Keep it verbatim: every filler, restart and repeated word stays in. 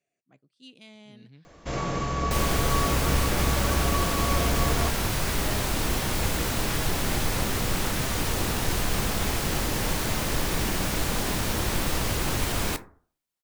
Michael Keaton. Mm-hmm.